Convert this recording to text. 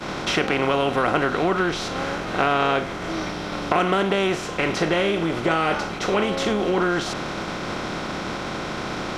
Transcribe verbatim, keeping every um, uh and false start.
shipping well over one hundred orders uh, on Mondays, and today we've got twenty-two orders